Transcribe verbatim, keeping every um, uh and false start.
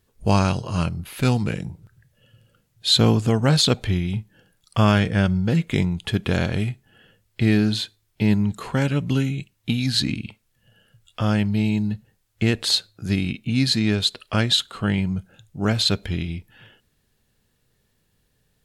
while I'm filming. So the recipe I am making today is incredibly easy. I mean, it's the easiest ice cream recipe